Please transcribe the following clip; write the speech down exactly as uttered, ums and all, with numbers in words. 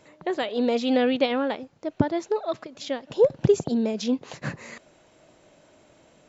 Just like imaginary then everyone like but there's no earthquake teacher can you please imagine